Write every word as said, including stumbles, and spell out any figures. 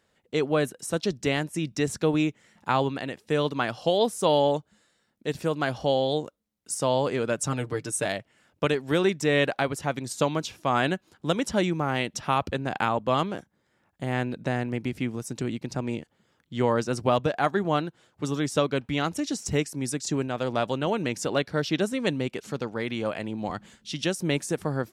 It was such a dancey, disco-y album, and it filled my whole soul. It filled my whole soul. Ew, that sounded weird to say. But it really did. I was having so much fun. Let me tell you my top in the album. And then maybe if you've listened to it, you can tell me yours as well. But everyone was literally so good. Beyonce just takes music to another level. No one makes it like her. She doesn't even make it for the radio anymore. She just makes it for her